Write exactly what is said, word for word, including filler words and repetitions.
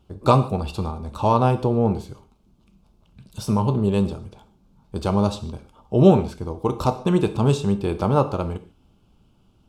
頑固な人ならね、買わないと思うんですよ。スマホで見れんじゃんみたいな。邪魔だしみたいな。思うんですけど、これ買ってみて試してみてダメだったら